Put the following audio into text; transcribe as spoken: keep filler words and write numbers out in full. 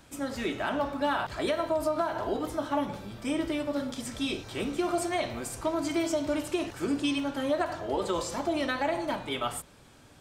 のじゅうい、ダンロップがタイヤの構造が動物の腹に似ているということに気づき、研究を重ね息子の自転車に取り付け空気入りのタイヤが登場したという流れになっています。